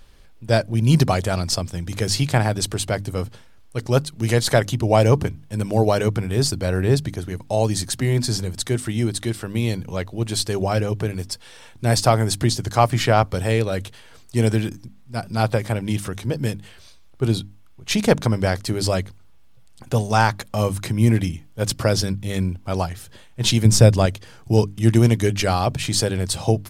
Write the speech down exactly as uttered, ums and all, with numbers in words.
that we need to bite down on something, because he kind of had this perspective of, like, let's we just got to keep it wide open, and the more wide open it is, the better it is, because we have all these experiences, and if it's good for you, it's good for me, and like we'll just stay wide open. And it's nice talking to this priest at the coffee shop, but hey, like, you know, there's not not that kind of need for commitment. But as what she kept coming back to is like the lack of community that's present in my life. And she even said, like, well, you're doing a good job. She said, and it's hope